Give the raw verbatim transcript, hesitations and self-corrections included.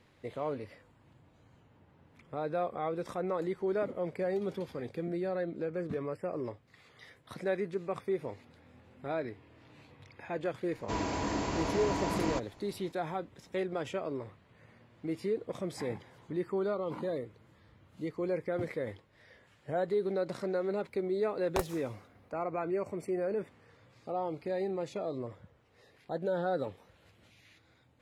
نعاود لك هذا عاود دخلنا لي كولر راهم كاين متوفرين، كميه راهي لاباس بها ما شاء الله. خدنا هذه جبه خفيفه، هذه حاجه خفيفه ميتين وخمسين الف، تيسي تاعها ثقيل ما شاء الله ميتين وخمسين. لي كولر راهم كاين، لي كولر كامل كاين. هذه قلنا دخلنا منها بكميه لاباس بها تاع ربعمية وخمسين الف، راهم كاين ما شاء الله. عندنا هذا